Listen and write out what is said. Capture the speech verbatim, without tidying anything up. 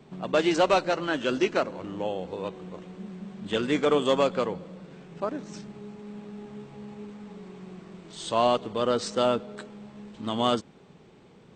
अब्बा जी ज़बह करना, जल्दी करो। अल्लाहु अकबर, जल्दी करो, ज़बह करो। फर्ज सात बरस तक नमाज